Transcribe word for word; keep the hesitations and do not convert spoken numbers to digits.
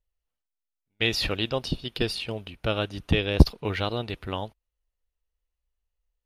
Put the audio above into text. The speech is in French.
Mais sur l'identification du paradis terrestre au jardin des plantes,